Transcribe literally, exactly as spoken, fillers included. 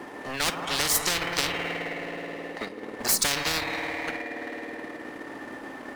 not less than ten. Okay. The standard